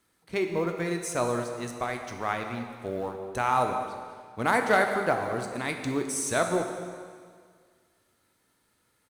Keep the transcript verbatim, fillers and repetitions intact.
Okay, Motivated Sellers is by driving for dollars. When I drive for dollars, and I do it several